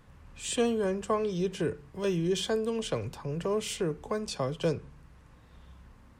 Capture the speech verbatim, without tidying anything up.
轩辕庄遗址位于山东省滕州市官桥镇。